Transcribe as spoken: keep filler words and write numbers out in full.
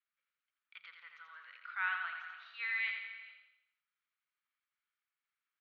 It depends on whether the crowd likes to hear it.